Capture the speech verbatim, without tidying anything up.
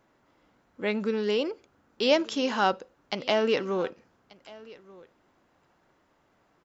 Rangoon Lane A M K Hub and Elliot Road